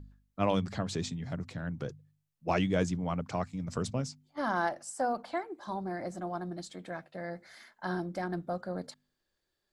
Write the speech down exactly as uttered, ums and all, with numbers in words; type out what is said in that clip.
not only the conversation you had with Karen, but why you guys even wound up talking in the first place? Yeah, so Karen Palmer is an Awana Ministry Director um, down in Boca Raton.